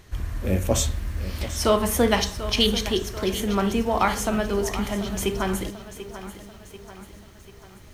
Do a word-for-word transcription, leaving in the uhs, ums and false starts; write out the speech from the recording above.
uh, first. So obviously this change takes place on Monday. What are some of those contingency plans that